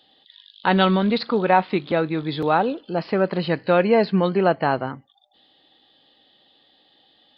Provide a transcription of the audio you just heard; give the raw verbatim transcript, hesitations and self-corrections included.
En el món discogràfic i audiovisual, la seva trajectòria és molt dilatada.